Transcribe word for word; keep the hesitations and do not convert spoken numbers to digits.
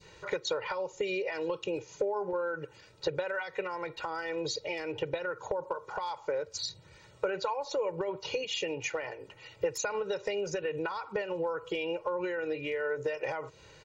Markets are healthy and looking forward to better economic times and to better corporate profits. But it's also a rotation trend. It's some of the things that had not been working earlier in the year that have